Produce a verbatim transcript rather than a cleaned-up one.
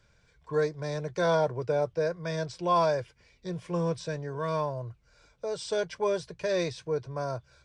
Great man of God, without that man's life influencing your own. Uh, such was the case with my